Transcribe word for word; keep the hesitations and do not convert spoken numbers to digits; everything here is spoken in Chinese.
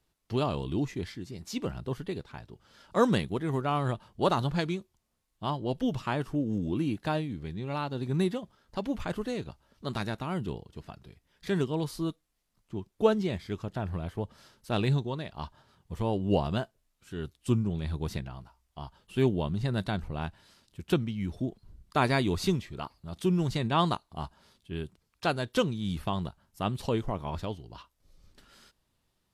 不要有流血事件，基本上都是这个态度。而美国这时候嚷嚷说，我打算派兵，啊，我不排除武力干预委内瑞拉的这个内政，他不排除这个，那大家当然就就反对，甚至俄罗斯就关键时刻站出来说，在联合国内啊，我说我们是尊重联合国宪章的啊，所以我们现在站出来就振臂欲呼，大家有兴趣的，那尊重宪章的啊，就站在正义一方的，咱们凑一块搞个小组吧。